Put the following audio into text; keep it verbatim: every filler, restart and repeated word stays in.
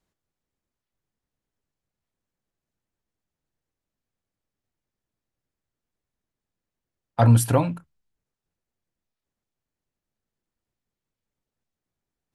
ارمسترونج.